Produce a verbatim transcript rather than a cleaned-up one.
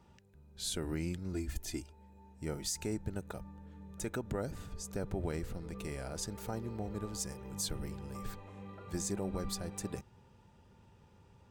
Serene Leaf Tea, your escape in a cup. Take a breath, step away from the chaos, and find your moment of zen with Serene Leaf. Visit our website today.